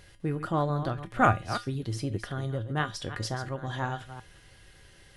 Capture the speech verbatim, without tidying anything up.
We will call on Doctor Price for you to see the kind of master Cassandra will have.